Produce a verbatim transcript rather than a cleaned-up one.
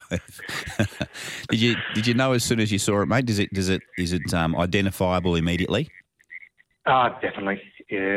did you did you know as soon as you saw it, mate? Does it does it is it um, identifiable immediately? Uh, definitely. Yeah.